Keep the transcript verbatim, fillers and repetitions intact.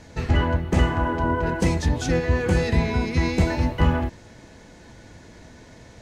The teaching charity.